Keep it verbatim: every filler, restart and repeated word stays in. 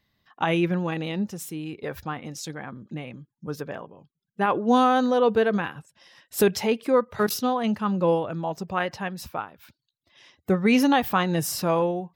I even went in to see if my Instagram name was available. That one little bit of math. So take your personal income goal and multiply it times five. The reason I find this so